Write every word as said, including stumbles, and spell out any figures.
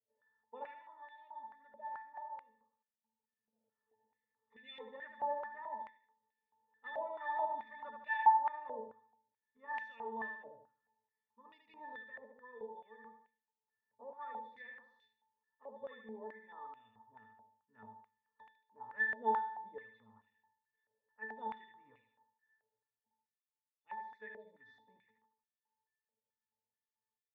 But I am around in the back row. Can you identify with that? I want to love him from the back row. Yes, I love him. Let me be in the back row, Lord. All right, Jets. I'll play the organ. No, no, no, no. No, that's not the deal, John. That's not the deal. I expect you to speak